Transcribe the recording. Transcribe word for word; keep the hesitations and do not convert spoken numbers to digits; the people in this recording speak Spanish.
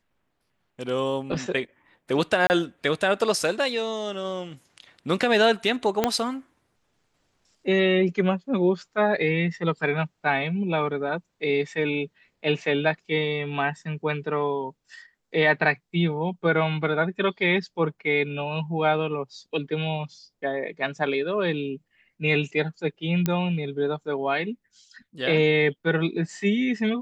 Pero, O mm, sea, ¿te, te gustan, al- te gustan harto los Zelda? Yo no, nunca me he dado el tiempo. ¿Cómo son? el que más me gusta es el Ocarina of Time, la verdad. Es el, el Zelda que más encuentro eh, atractivo, pero en verdad creo que es porque no he jugado los últimos que, que han salido, el, ni el Tears of the Kingdom, ni el Breath of the Wild. ¿Ya? Eh, pero sí, sí me